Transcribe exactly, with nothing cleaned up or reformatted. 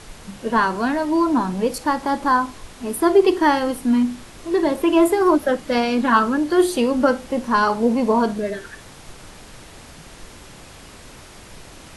रावण वो नॉनवेज खाता था, ऐसा भी दिखाया है उसमें। मतलब ऐसे कैसे हो सकता है, रावण तो शिव भक्त था, वो भी बहुत बड़ा।